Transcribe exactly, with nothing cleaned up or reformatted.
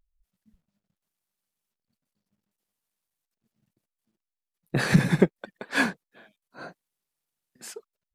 そ